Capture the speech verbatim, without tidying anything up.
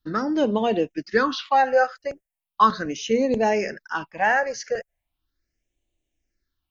Moandei mei de bedriuwsfoarljochting organisearje wy in agraryske ynstâld.